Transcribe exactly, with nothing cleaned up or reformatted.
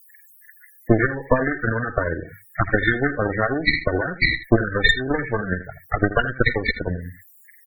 Poseu oli en una paella. Afegiu-hi els alls tallats i els deixeu-los una mica, evitant que se'ls cremi.